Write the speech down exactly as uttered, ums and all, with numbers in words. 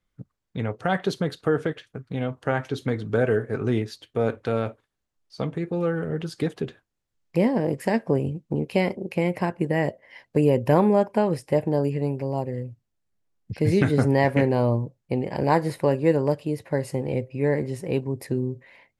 you know, practice makes perfect, but, you know, practice makes better at least. But uh, some people are, are just gifted. Yeah, exactly. You can't you can't copy that. But yeah, dumb luck though is definitely hitting the lottery. Because you just never know. And and I just feel like you're the luckiest person if you're just able to